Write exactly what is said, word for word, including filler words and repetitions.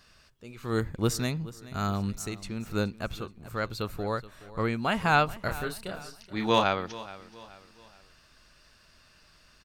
Thank you for listening. Um, stay tuned for the episode for episode four, where we might have our first guest. We will have our.